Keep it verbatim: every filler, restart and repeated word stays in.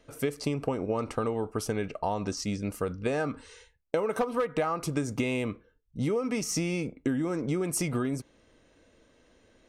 fifteen point one turnover percentage on the season for them. And when it comes right down to this game, U M B C or U N C Greens